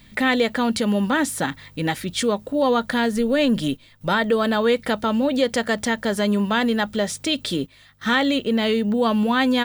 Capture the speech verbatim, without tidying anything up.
Serikali ya kaunti ya Mombasa inafichua kuwa wakazi wengi bado wanaweka pamoja takataka za nyumbani na plastiki, hali inayoibua mwanya